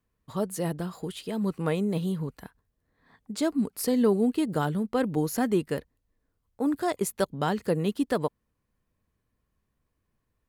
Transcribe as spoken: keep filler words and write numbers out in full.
بہت زیادہ خوش یا مطمئن نہیں ہوتا جب مجھ سے لوگوں کے گالوں پر بوسہ دے کر ان کا استقبال کرنے کی توقع